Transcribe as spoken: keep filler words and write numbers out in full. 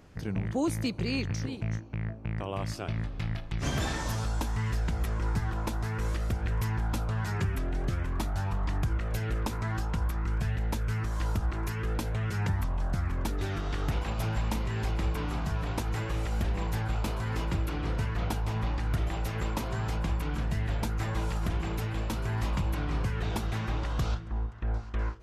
Trenutak. Pusti priču. Talasaj.